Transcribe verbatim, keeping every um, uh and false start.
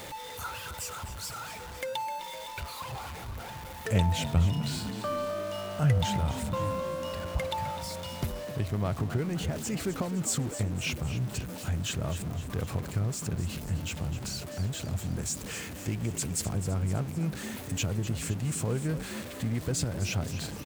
Entspannt einschlafen. Der Podcast. Ich bin Marco König. Herzlich willkommen zu Entspannt einschlafen. Der Podcast, der dich entspannt einschlafen lässt. Den gibt es in zwei Varianten. Entscheide dich für die Folge, die dir besser erscheint.